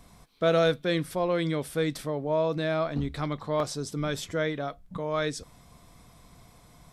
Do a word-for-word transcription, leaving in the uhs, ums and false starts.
But I've been following your feeds for a while now, and you come across as the most straight up guys.